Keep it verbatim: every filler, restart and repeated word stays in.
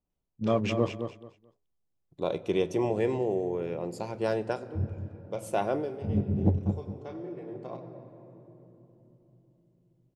لا مش باخد. لا، الكرياتين مهم وانصحك يعني تاخده، بس اهم من ان انت تاخد مكمل ان انت